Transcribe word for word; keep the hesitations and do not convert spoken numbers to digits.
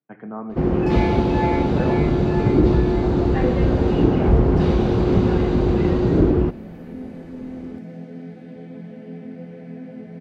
economic.